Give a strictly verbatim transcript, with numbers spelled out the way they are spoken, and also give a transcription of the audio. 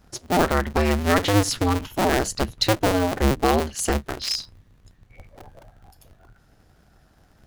It's bordered by a virgin swamp forest of tupelo and bald cypress.